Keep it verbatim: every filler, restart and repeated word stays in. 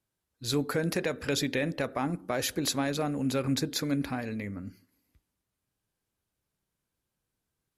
So könnte der Präsident der Bank beispielsweise an unseren Sitzungen teilnehmen.